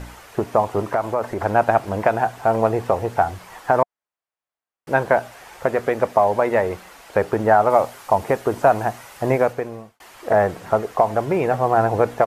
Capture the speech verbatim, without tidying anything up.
จุดสองศูนย์กรัมก็สี่พันนัดนะครับเหมือนกันนะฮะทั้งวันที่สองที่สามห้าร้อยนั่นก็ก็จะเป็นกระเป๋าใบใหญ่ใส่ปืนยาวแล้วก็กล่องเคสปืนสั้นนะฮะอันนี้ก็เป็นเอ่อกล่องดัมมี่นะประมาณนั้นผมก็จ